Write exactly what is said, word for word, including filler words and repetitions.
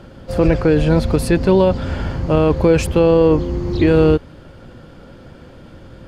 Во некое женско сетило, кое што